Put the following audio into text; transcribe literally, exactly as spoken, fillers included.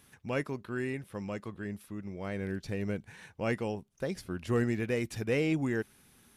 Michael Green from Michael Green Food and Wine Entertainment. Michael, thanks for joining me today. Today we're